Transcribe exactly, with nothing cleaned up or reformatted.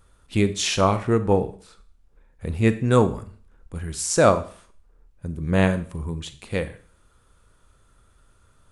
He had shot her both, and hit no one but herself and the man for whom she cared.